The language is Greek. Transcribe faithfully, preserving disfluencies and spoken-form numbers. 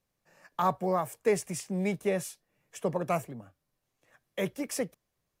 από αυτές τις νίκες στο πρωτάθλημα. Εκεί ξεκινάει